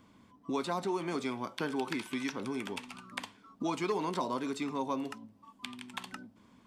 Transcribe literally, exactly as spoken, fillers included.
我家周围没有金合欢，但是我可以随机传送一波。我觉得我能找到这个金合欢木。